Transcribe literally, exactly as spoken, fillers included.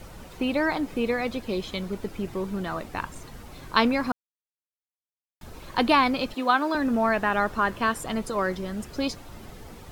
Theater and theater education with the people who know it best. I'm your host. Again, if you want to learn more about our podcast and its origins, please